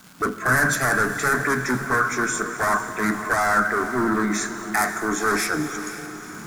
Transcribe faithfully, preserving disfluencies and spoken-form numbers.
The Prince had attempted to purchase the property prior to Hooley's acquisition.